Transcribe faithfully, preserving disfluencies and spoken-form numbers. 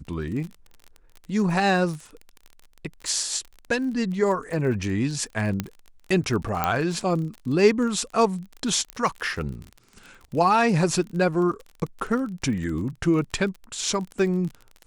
abruptly, you have expended your energies and enterprise on labors of destruction. Why has it never occurred to you to attempt something